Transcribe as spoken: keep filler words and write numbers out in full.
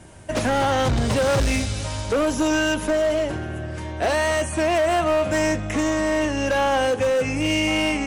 थाम जोली तो जुल्फे ऐसे वो बिखरा गई।